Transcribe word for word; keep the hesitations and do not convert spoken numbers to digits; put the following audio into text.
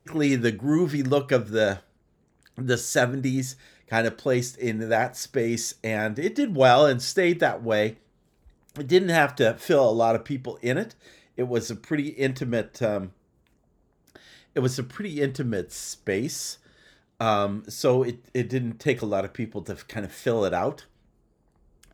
the groovy look of the the seventies kind of placed in that space, and it did well and stayed that way. It didn't have to fill a lot of people in it. It was a pretty intimate um, it was a pretty intimate space. Um, so it, it didn't take a lot of people to kind of fill it out.